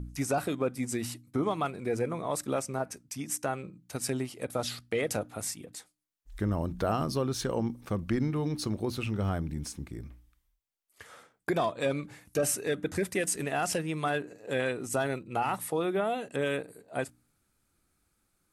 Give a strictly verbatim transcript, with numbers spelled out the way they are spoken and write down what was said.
Die Sache, über die sich Böhmermann in der Sendung ausgelassen hat, die ist dann tatsächlich etwas später passiert. Genau, und da soll es ja um Verbindungen zum russischen Geheimdiensten gehen. Genau, ähm, das äh, betrifft jetzt in erster Linie mal äh, seinen Nachfolger äh, als